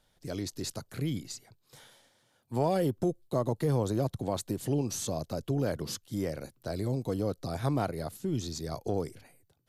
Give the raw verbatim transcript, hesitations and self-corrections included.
eksistentialistista kriisiä? Vai pukkaako kehosi jatkuvasti flunssaa tai tulehduskierrettä, eli onko joitain hämäriä fyysisiä oireita?